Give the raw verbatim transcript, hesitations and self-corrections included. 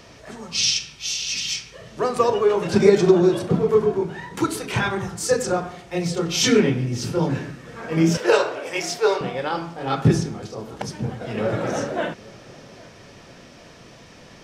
Everyone shh, shh, shh. Runs all the way over to the edge of the woods, boom, boom, boom, boom, boom, puts the camera down, sets it up, and he starts shooting, and he's filming. And he's filming, and he's filming, and I'm, and I'm pissing myself at this point, you know, because